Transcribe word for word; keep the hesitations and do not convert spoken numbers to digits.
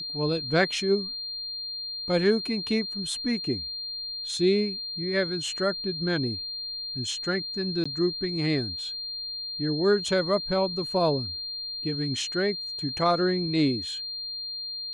Will it vex you? But who can keep from speaking? See, you have instructed many, and strengthened the drooping hands. Your words have upheld the fallen, giving strength to tottering knees.